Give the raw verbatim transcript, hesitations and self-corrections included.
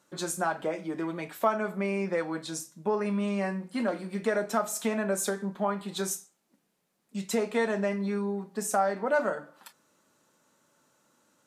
just not get you. They would make fun of me. They would just bully me. And, you know, you, you get a tough skin at a certain point. You just, you take it and then you decide whatever.